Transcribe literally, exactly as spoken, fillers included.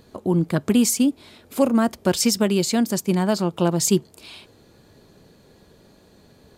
un caprici format per sis variacions destinades al clavecí.